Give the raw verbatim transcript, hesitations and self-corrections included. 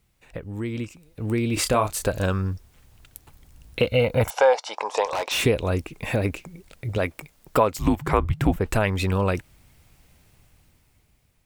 It really, really starts to um. It, it, at first, you can think like shit, like like like God's love can't be tough at times, you know, like.